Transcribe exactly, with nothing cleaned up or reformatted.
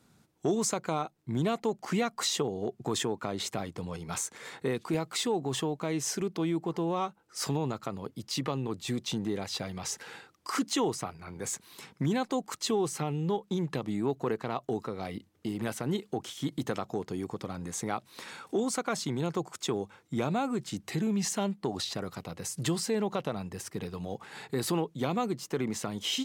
大阪港区役所をご紹介したいと思います、えー、区役所をご紹介するということはその中の一番の重鎮でいらっしゃいます区長さんなんです。港区長さんのインタビューをこれからお伺い皆さんにお聞きいただこうということなんですが、大阪市港区長山口照美さんとおっしゃる方です。女性の方なんですけれども、その山口照美さん非